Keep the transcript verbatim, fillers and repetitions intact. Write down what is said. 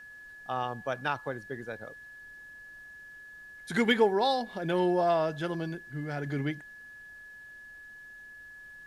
um, but not quite as big as I'd hoped. It's a good week overall. I know uh, a gentleman who had a good week